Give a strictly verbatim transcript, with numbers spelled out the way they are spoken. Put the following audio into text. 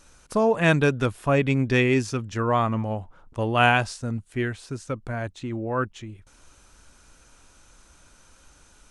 So ended the fighting days of Geronimo, the last and fiercest Apache war chief.